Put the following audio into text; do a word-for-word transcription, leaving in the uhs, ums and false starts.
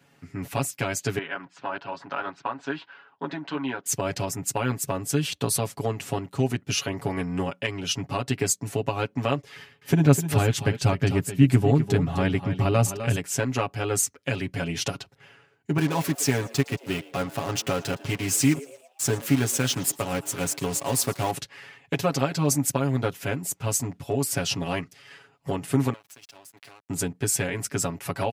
Fastgeiste-W M zweitausendeinundzwanzig und dem Turnier zweitausendzweiundzwanzig, das aufgrund von Covid-Beschränkungen nur englischen Partygästen vorbehalten war, findet das Pfeilspektakel jetzt wie gewohnt im Heiligen Palast Alexandra Palace, Ellipelli statt. Über den offiziellen Ticketweg beim Veranstalter P D C sind viele Sessions bereits restlos ausverkauft. Etwa dreitausendzweihundert Fans passen pro Session rein. Rund fünfundachtzigtausend Karten sind bisher insgesamt verkauft.